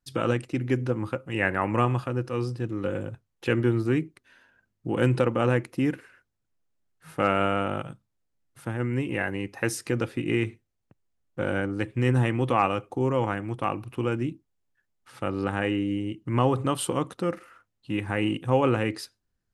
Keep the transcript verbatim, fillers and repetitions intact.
بس بقالها كتير جدا مخ... يعني عمرها ما خدت قصدي الشامبيونز ليج، وانتر بقالها كتير. ف فهمني يعني، تحس كده في ايه، آه، الاتنين هيموتوا على الكورة وهيموتوا على البطولة دي. فاللي هيموت نفسه اكتر هي... هي... هو اللي هيكسب.